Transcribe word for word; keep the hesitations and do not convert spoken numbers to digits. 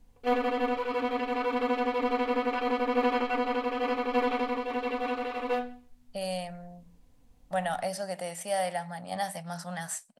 Eh, bueno, eso que te decía de las mañanas es más una,